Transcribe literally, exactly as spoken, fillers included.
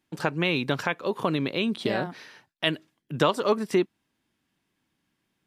gaat mee, dan ga ik ook gewoon in mijn eentje. Ja. En dat is ook de tip.